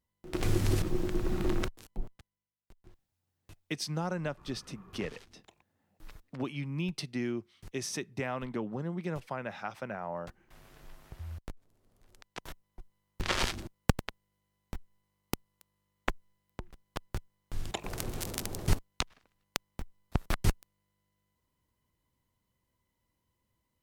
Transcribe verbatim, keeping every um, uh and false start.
It's not enough just to get it. What you need to do is sit down and go, when are we going to find a half an hour